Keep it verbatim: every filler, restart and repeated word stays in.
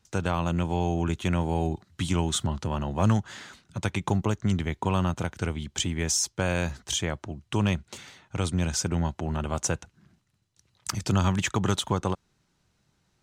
dále novou litinovou bílou smaltovanou vanu a taky kompletní dvě kola na traktorový přívěs P tři a půl tuny, rozměr sedm a půl na dvacet. Je to na Havlíčkobrodsku a